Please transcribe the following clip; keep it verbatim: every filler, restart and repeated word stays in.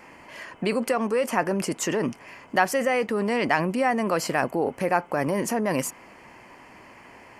미국 정부의 자금 지출은 납세자의 돈을 낭비하는 것이라고 백악관은 설명했습니다.